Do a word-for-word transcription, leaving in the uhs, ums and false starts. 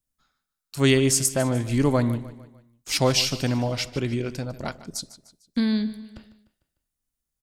твоєї системи вірувань в щось, що ти не можеш перевірити на практиці. Mm.